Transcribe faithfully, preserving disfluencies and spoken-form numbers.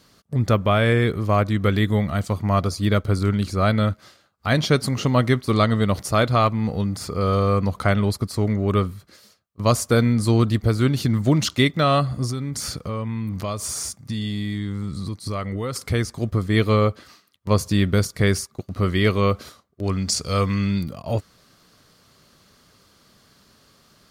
Und dabei war die Überlegung einfach mal, dass jeder persönlich seine Einschätzung schon mal gibt, solange wir noch Zeit haben und äh, noch kein losgezogen wurde, was denn so die persönlichen Wunschgegner sind, ähm, was die sozusagen Worst-Case-Gruppe wäre, was die Best-Case-Gruppe wäre und ähm, auf